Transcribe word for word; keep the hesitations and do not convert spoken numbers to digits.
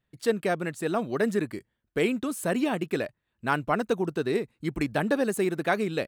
Kitchen cabinets எல்லாம் உடைஞ்சிருக்கு, பெயிண்டும் சரியா அடிக்கல. நான் பணத்த குடுத்தது இப்படி தண்ட வேலை செய்யறதுக்காக இல்ல!